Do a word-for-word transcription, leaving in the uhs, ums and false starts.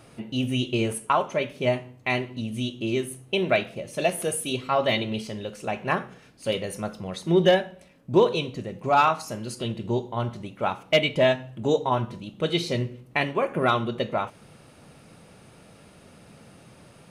Easy is out right here and easy is in right here. So let's just see how the animation looks like now. So it is much more smoother. Go into the graphs. I'm just going to go on to the graph editor, go on to the position and work around with the graph.